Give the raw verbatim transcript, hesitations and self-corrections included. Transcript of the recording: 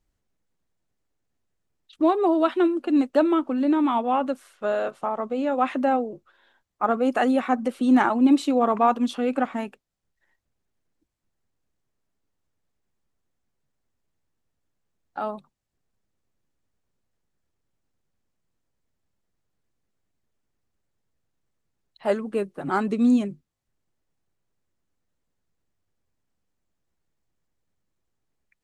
مش مهم، هو احنا ممكن نتجمع كلنا مع بعض في في عربية واحدة، وعربية أي حد فينا، أو نمشي ورا بعض، مش هيجرى حاجة. اه. حلو جدا. عند مين؟